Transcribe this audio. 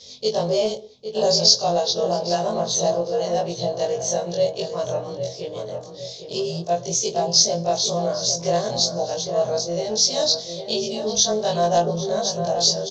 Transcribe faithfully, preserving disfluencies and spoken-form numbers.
I també les escoles, no? l'Anglada, Mercè Rodoreda, Vicente Alexandre i Juan Ramón de Jiménez. I participen cent persones grans de les dues residències i un centenar d'alumnes de tercer